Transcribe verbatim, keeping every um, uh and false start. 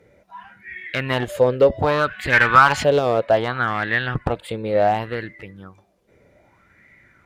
En el fondo puede observarse la batalla naval en las proximidades del peñón.